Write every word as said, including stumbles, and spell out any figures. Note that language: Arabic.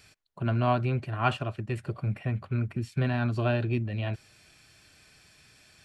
كنا بنقعد يمكن عشرة في الديسك، كنا كان كنا اسمنا يعني صغير جدا يعني.